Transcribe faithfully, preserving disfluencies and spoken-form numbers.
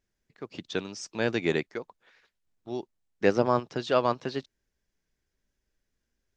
Yok, hiç canını sıkmaya da gerek yok. Bu dezavantajı avantaja